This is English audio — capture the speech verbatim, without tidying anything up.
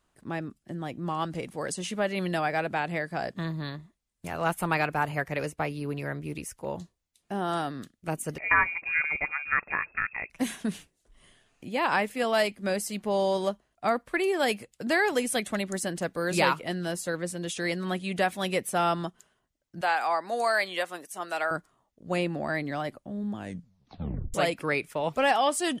my and like mom paid for it, so she probably didn't even know I got a bad haircut. Mm-hmm. Yeah, the last time I got a bad haircut, it was by you when you were in beauty school. Um, that's a. Yeah, I feel like most people are pretty like they're at least like twenty percent tippers, yeah. like in the service industry, and then like you definitely get some that are more, and you definitely get some that are way more, and you're like, oh my, like, like grateful. But I also